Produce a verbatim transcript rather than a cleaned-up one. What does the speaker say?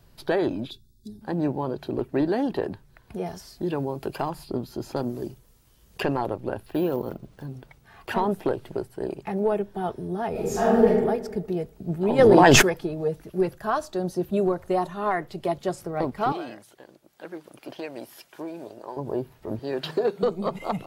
stage, mm-hmm. and you want it to look related. Yes. You don't want the costumes to suddenly come out of left field and, and conflict and, with the... And what about lights? I mean, lights could be a really oh, tricky with, with costumes if you work that hard to get just the right oh, color. Please. Everyone could hear me screaming all the way from here to